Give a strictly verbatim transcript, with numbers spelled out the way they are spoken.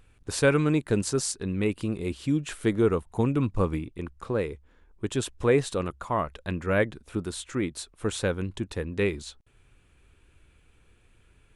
The ceremony consists in making a huge figure of Kondampavi in clay, which is placed on a cart and dragged through the streets for seven to ten days.